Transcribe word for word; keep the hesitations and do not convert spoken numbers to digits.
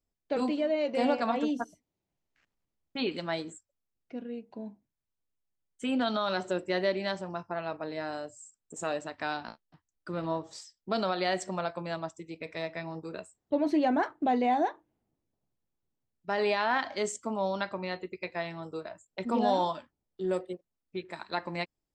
Tortilla ¿Tú de, qué es lo de que más te gusta? maíz. Sí, de maíz. Qué rico. Sí, no, no, las tortillas de harina son más para las baleadas, tú sabes, acá comemos, bueno, baleadas es como la comida más típica que hay acá en Honduras. ¿Cómo se llama? ¿Baleada? Baleada es como una comida típica que hay en Honduras. Es ¿Ya? como lo que significa la comida.